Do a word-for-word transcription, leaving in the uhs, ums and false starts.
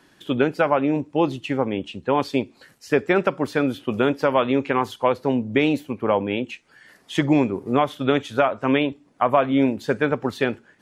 Estudantes avaliam positivamente. Então, assim, setenta por cento dos estudantes avaliam que as nossas escolas estão bem estruturalmente. Segundo, os nossos estudantes também avaliam setenta por cento